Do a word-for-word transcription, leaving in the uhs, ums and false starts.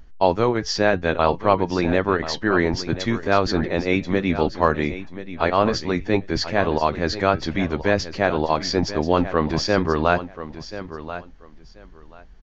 Although it's sad that I'll probably never experience the two thousand eight Medieval Party, I honestly think this catalog has got to be the best catalog since the one from December last.